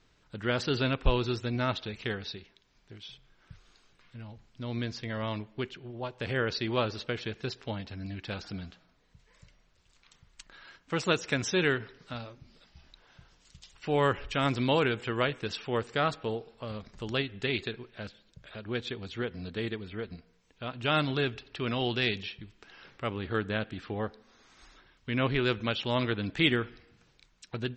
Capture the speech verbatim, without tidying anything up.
addresses and opposes the Gnostic heresy. There's, you know, no mincing around which what the heresy was, especially at this point in the New Testament. First, let's consider uh, for John's motive to write this fourth gospel, uh, the late date at, at, at which it was written, the date it was written. Uh, John lived to an old age. You've probably heard that before. We know he lived much longer than Peter. But the,